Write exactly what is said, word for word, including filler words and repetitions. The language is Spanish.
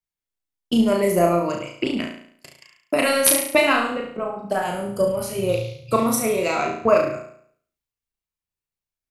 y no les daba buena espina. Pero desesperados le preguntaron cómo se, lle- cómo se llegaba al pueblo.